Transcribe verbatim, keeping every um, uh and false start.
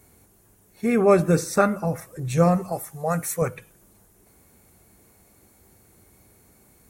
He was the son of John of Montfort.